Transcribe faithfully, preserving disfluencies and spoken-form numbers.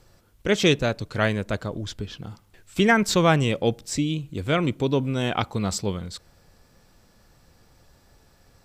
Prečo je táto krajina taká úspešná? Financovanie obcí je veľmi podobné ako na Slovensku.